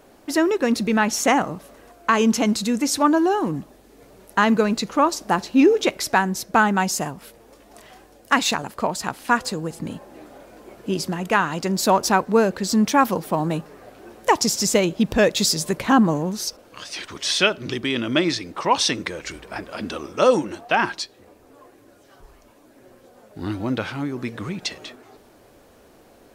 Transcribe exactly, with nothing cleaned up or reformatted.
It's only going to be myself. I intend to do this one alone. I'm going to cross that huge expanse by myself. I shall, of course, have Fatu with me. He's my guide and sorts out workers and travel for me. That is to say, he purchases the camels. It would certainly be an amazing crossing, Gertrude, and, and alone at that. I wonder how you'll be greeted.